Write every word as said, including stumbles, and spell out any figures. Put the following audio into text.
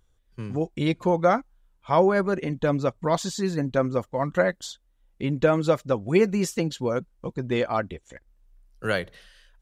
वो एक होगा. However, in terms of processes, in terms of contracts, in terms of the way these things work, okay, they are different. Right.